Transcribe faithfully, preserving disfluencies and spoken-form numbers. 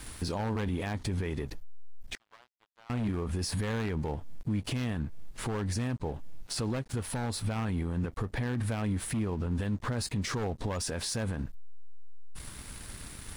is already activated. To write the value of this variable, we can, for example, select the false value in the prepared value field and then press control plus F seven.